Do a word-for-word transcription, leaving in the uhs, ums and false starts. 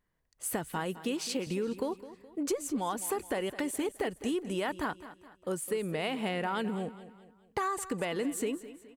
صفائی کے شیڈول کو جس مؤثر طریقے سے ترتیب دیا تھا اس سے میں حیران ہوں۔ Task balancing